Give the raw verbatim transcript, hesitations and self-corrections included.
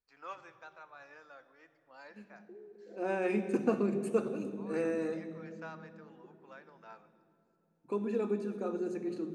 De novo, tem que ficar trabalhando, não aguento mais, cara. É, então, então. Pô, eu queria É, começar a meter o louco lá e não dava. como geralmente eu ficava fazendo essa questão